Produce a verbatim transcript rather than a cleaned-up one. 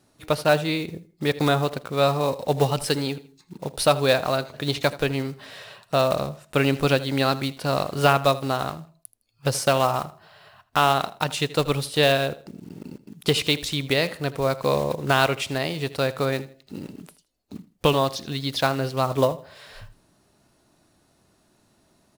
pasáží jako mého takového obohacení obsahuje, ale knížka v prvním, v prvním pořadí měla být zábavná, veselá a ať je to prostě těžký příběh nebo jako náročný, že to jako je, plno lidí třeba nezvládlo,